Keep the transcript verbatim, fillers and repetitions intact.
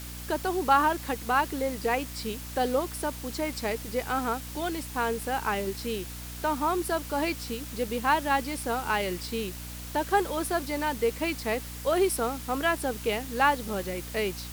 कतहुँ बाहर खटबाक लेल जाइत छी तँ लोकसब पूछैत छथि जे अहाँ कोन स्थानसँ आयल छी तँ हमसब कहैत छी जे बिहार राज्यसँ आयल छी, तखन ओसब जेना देखैत छथि ओहिसँ हमरासभकेँ लाज भऽ जाइत अछि।